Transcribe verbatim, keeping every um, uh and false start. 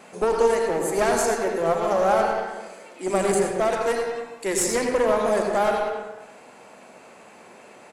voto de confianza que te vamos a dar y manifestarte que siempre vamos a estar